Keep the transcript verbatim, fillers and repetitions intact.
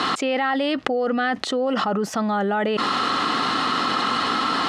चेराले पोरमा चोलहरूसँग लडे।